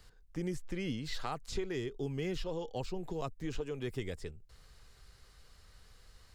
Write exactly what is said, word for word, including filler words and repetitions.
তিনি স্ত্রী, সাত ছেলে ও মেয়েসহ অসংখ্য আত্মীয়স্বজন রেখে গেছেন।